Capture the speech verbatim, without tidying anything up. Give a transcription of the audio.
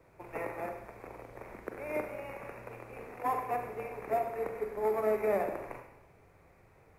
seventeen, over again.